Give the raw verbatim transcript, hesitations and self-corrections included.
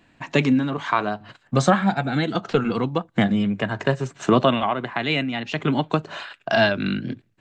محتاج ان انا اروح على، بصراحه ابقى مايل اكتر لاوروبا، يعني يمكن هكتفي في الوطن العربي حاليا يعني بشكل مؤقت. أم،